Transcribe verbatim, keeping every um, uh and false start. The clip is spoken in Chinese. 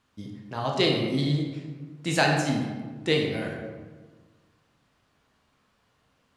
然后电影一第三季，电影二。